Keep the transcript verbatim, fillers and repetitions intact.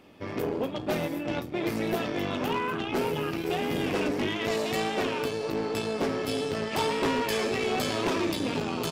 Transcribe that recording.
Well, my baby left me, she left me a whole lot of mess, yeah.